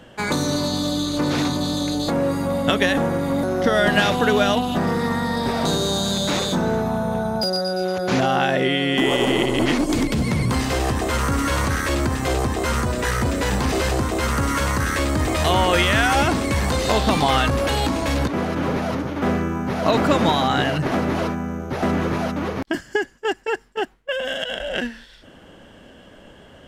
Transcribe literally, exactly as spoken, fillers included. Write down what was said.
Okay. Turning out pretty well. Nice. Oh, yeah? Oh, come on. Oh, come on.